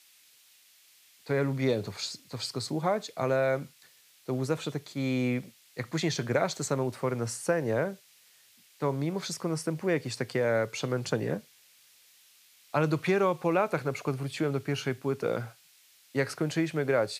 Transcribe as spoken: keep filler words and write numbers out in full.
to ja lubiłem to, to wszystko słuchać, ale to był zawsze taki... Jak później jeszcze grasz te same utwory na scenie, to mimo wszystko następuje jakieś takie przemęczenie. Ale dopiero po latach na przykład wróciłem do pierwszej płyty. Jak skończyliśmy grać